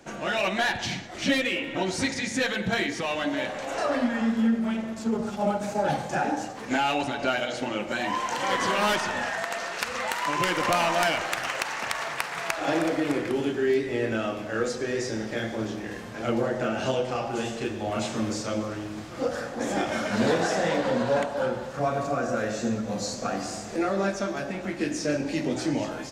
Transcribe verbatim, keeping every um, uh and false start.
I got a match. Jenny on sixty-seven p, so I went there. Telling me you went to a Comet for a date? No, it wasn't a date, I just wanted a bang. Thanks guys. I'll be at the bar later. I ended up getting a dual degree in um, aerospace and mechanical engineering. And I worked on a helicopter that you could launch from the submarine. You're saying a lot of privatisation on space. In our lifetime, I think we could send people to Mars.